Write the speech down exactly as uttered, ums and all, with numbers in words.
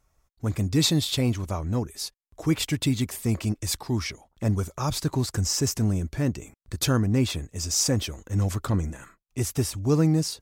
When conditions change without notice, quick strategic thinking is crucial. And with obstacles consistently impending, determination is essential in overcoming them. It's this willingness,